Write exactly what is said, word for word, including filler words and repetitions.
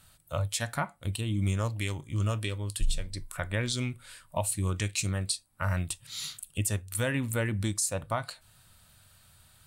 uh, checker. Okay, you may not be able, you will not be able to check the plagiarism of your document, and it's a very very big setback.